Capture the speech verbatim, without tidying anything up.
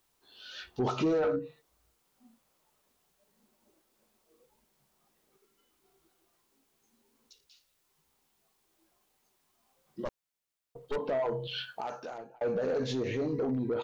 Porque total, a, a, a ideia de renda universal